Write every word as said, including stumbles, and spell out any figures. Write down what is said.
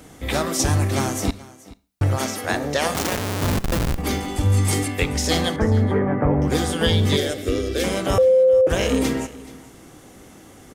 Come Santa Claus, Santa Claus ran down fixing and bringing an old reindeer, pulling off.